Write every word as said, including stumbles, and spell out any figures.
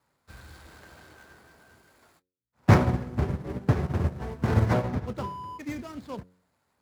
What the f have you done so